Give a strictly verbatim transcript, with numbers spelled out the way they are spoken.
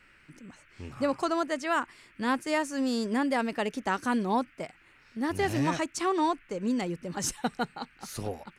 言ってます、うん、でも子供たちは夏休みなんでアメカレ来たらあかんのって夏休みも入っちゃうのってみんな言ってましたそう